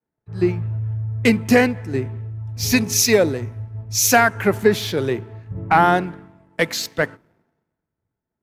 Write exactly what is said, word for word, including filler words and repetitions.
intently, sincerely, sacrificially, and expectantly.